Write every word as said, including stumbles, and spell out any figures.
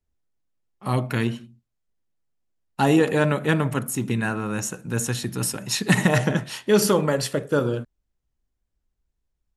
Ok. Aí eu, eu não, eu não participo em nada dessa, dessas situações. Eu sou um mero espectador.